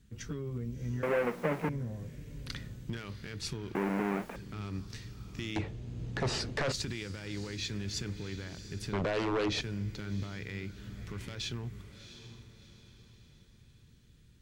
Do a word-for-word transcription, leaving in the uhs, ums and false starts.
true in, in your way of thinking? Or? No, absolutely not. Um, the custody evaluation is simply that. It's an evaluation done by a professional